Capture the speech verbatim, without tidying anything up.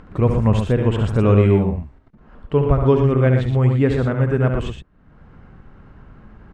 Μικρόφωνος Στέργος Καστελορίου. Τον Παγκόσμιο Οργανισμό Υγείας αναμένεται να προσ...